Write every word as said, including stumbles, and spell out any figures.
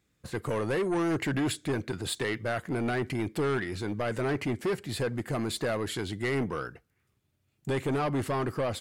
Dakota. They were introduced into the state back in the nineteen thirties, and by the nineteen fifties had become established as a game bird. They can now be found across